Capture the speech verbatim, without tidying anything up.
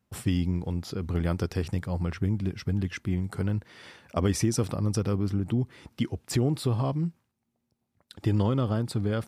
fähigen und äh, brillanter Technik auch mal schwindelig, schwindelig spielen können. Aber ich sehe es auf der anderen Seite ein bisschen wie du, die Option zu haben, den Neuner reinzuwerfen,